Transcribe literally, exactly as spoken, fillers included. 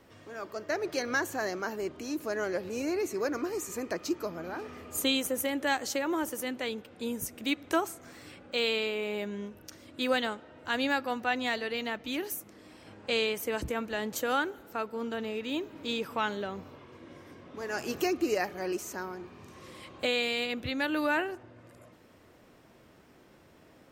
Bueno, contame quién más, además de ti, fueron los líderes y bueno, más de sesenta chicos, ¿verdad? Sí, sesenta, llegamos a sesenta in- inscriptos eh, y bueno, a mí me acompaña Lorena Pierce, eh, Sebastián Planchón, Facundo Negrín y Juan Long. Bueno, ¿y qué actividades realizaban? Eh, en primer lugar,